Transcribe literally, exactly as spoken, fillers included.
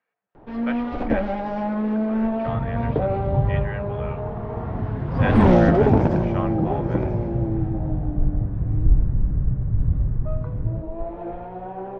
Special guests included John Anderson, Adrian Belew, Sandy Sherman, and Sean Colvin.